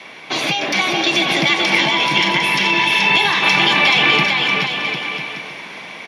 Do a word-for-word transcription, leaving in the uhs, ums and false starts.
先端技術が使われています。では一体一体一体